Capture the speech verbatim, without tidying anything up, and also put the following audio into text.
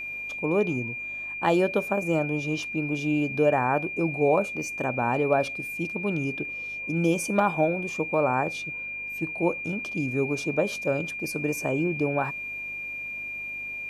colorido. Aí eu tô fazendo uns respingos de dourado. Eu gosto desse trabalho, eu acho que fica bonito. E nesse marrom do chocolate ficou incrível. Eu gostei bastante, porque sobressaiu, deu um ar...